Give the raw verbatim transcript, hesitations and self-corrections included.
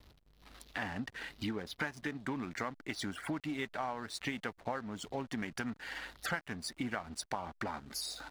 And U S President Donald Trump issues forty-eight hour Strait of Hormuz ultimatum, threatens Iran's power plants.